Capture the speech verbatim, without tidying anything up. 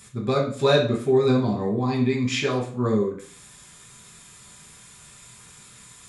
The bug fled before them on a winding shelf road.